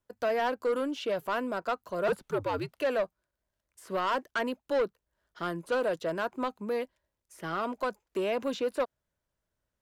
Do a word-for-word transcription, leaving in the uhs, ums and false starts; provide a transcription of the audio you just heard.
तयार करून शॅफान म्हाका खरोच प्रभावीत केलो. स्वाद आनी पोत हांचो रचनात्मक मेळ सामको ते भशेचो.